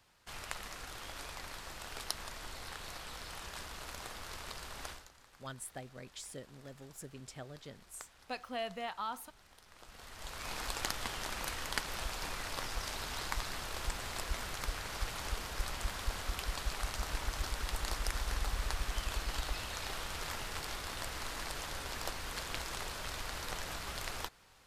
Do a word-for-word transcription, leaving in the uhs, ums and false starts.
once they reach certain levels of intelligence. But Claire, there are some...